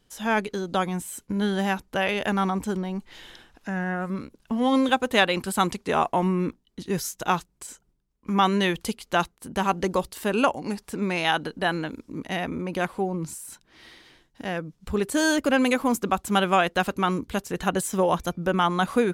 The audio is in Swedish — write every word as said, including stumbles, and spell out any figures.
hög i Dagens Nyheter, en annan tidning. Hon rapporterade intressant tyckte jag om just att man nu tyckte att det hade gått för långt med den eh, migrationspolitik eh, och den migrationsdebatt som hade varit, därför att man plötsligt hade svårt att bemanna sjuk,